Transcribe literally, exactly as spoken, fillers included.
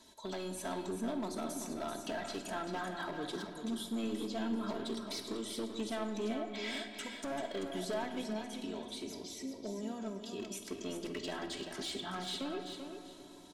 kolay insan bulunamaz aslında. Gerçekten ben havacılık konusuna eğileceğim, havacılık psikolojisi okuyacağım diye çok da e, güzel ve net bir yol çizmişsin. Umuyorum ki istediğin gibi gerçekleşir her şey.